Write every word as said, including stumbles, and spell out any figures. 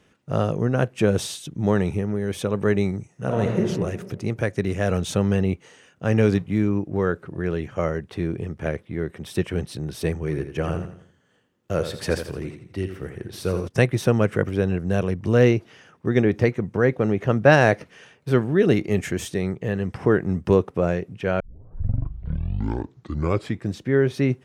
uh, we're not just mourning him. We are celebrating not only his life, but the impact that he had on so many. I know that you work really hard to impact your constituents in the same way that John uh, successfully did for his. So thank you so much, Representative Natalie Blais. We're going to take a break. When we come back, there's a really interesting and important book by Josh, The Nazi Conspiracy.